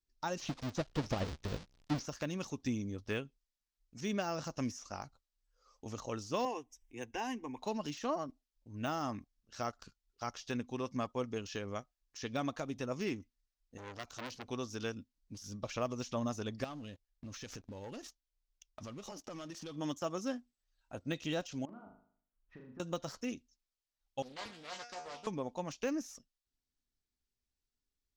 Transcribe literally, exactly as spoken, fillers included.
א' שהיא קבוצה טובה יותר, עם שחקנים איכותיים יותר, והיא מערכת המשחק, ובכל זאת, היא עדיין במקום הראשון, אמנם רק, רק שתי נקודות מהפועל באר שבע, כשגם מכבי תל אביב, רק חמש נקודות זה, זה בשלב הזה של העונה זה לגמרי נושפת בעורף, אבל בכל זאת אתה מעדיף להיות במצב הזה, על פני קריית שמונה, שנמצאת בתחתית, אומנם נראה הקו האדום במקום ה-שתים עשרה.